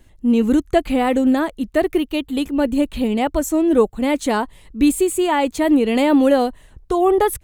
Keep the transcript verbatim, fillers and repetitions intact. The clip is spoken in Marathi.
निवृत्त खेळाडूंना इतर क्रिकेट लीगमध्ये खेळण्यापासून रोखण्याच्या बी.सी.सी.आय.च्या निर्णयामुळं तोंडच